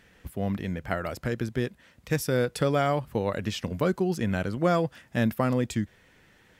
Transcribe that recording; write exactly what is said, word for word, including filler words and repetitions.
performed in the Paradise Papers bit, Tessa Turlau for additional vocals in that as well, and finally to